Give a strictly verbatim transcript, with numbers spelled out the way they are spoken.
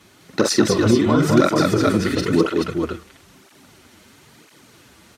das jedoch niemals ganz veröffentlicht wurde.